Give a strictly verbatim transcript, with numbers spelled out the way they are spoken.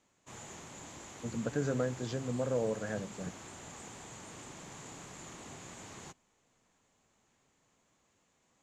وتبقى تنزل ما انت الجيم مره واوريها لك يعني.